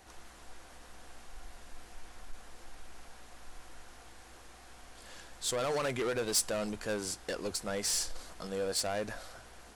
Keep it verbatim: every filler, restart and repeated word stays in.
So I don't want to get rid of the stone because it looks nice on the other side.